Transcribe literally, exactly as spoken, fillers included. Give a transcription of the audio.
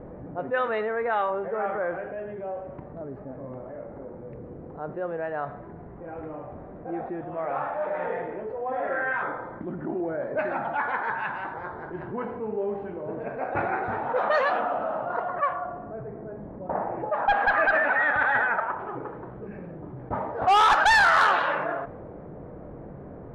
I'm filming. Here we go. Who's going first? I bet you go. I'm filming right now. Yeah, I'll go. You too tomorrow. Look away. Look away. It puts the lotion on.